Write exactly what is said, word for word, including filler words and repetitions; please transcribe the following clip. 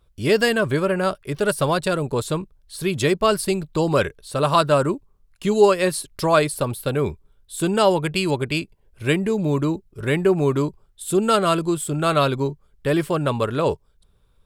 ఏదైనా వివరణ, ఇతర సమాచారం కోసం శ్రీ జైపాల్ సింగ్ తోమర్ సలహాదారు క్యూఓఎస్ ట్రాయ్ సంస్థను సున్నా ఒకటి ఒకటి రెండు మూడు రెండు మూడు సున్నా నాలుగు సున్నా నాలుగు టెలిఫోన్ నంబరులో